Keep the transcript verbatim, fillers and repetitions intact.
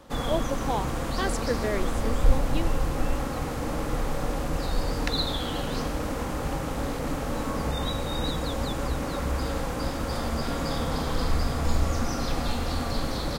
Oh, Papa, ask her very soon, won't you?